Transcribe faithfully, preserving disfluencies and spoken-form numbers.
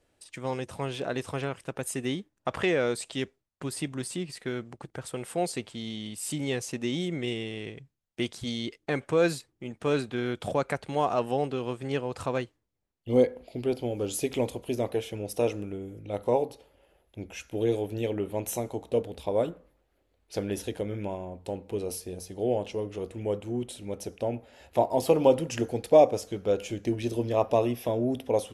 Si tu vas en étranger, à l'étranger alors que t'as pas de C D I. Après, euh, ce qui est possible aussi, ce que beaucoup de personnes font, c'est qu'ils signent un C D I, mais, mais qui imposent une pause de trois quatre mois avant de revenir au travail. Ouais, complètement. Bah, je sais que l'entreprise dans laquelle je fais mon stage me le- l'accorde. Donc je pourrais revenir le vingt-cinq octobre au travail. Ça me laisserait quand même un temps de pause assez, assez gros, hein, tu vois, que j'aurai tout le mois d'août, le mois de septembre. Enfin, en soi, le mois d'août, je le compte pas parce que bah, tu es obligé de revenir à Paris fin août pour la